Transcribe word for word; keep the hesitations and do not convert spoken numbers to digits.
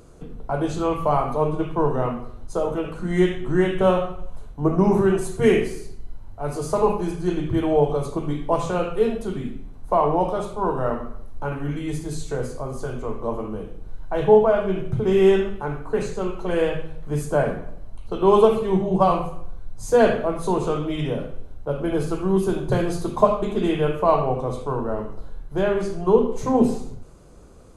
additional farms onto the program so that we can create greater maneuvering space. And so some of these daily paid workers could be ushered into the farm workers program and release the stress on central government. I hope I have been plain and crystal clear this time. So those of you who have said on social media that Minister Bruce intends to cut the Canadian Farm Workers Program, there is no truth